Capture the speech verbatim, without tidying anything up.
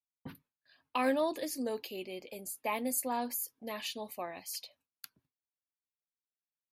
Arnold is located in Stanislaus National Forest.